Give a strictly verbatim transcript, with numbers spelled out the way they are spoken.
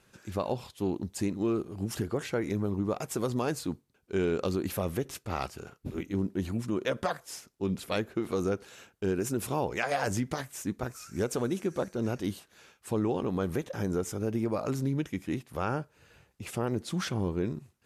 Ich war auch so um zehn Uhr, ruft der Gottschalk irgendwann rüber, Atze, was meinst du? Äh, also ich war Wettpate und ich rufe nur, er packt's. Und Schweighöfer sagt, äh, das ist eine Frau. Ja, ja, sie packt's, sie packt's. Sie hat's aber nicht gepackt, dann hatte ich verloren und mein Wetteinsatz, das hatte ich aber alles nicht mitgekriegt, war, ich fahre eine Zuschauerin,